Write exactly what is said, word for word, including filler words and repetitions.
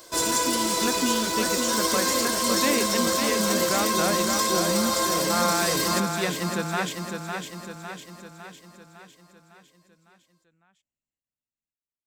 Let me take it step by step. Today, M T N Uganda is owned by M T N International.